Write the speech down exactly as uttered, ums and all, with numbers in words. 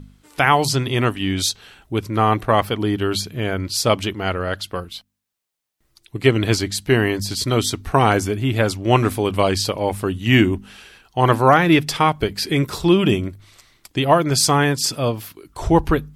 thousand interviews with nonprofit leaders and subject matter experts. Well, given his experience, it's no surprise that he has wonderful advice to offer you on a variety of topics, including the art and the science of corporate